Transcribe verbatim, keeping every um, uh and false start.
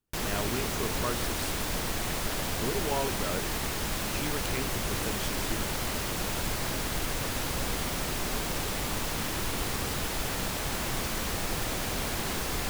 Now, we went through a process a little while ago. She recanted the things she said.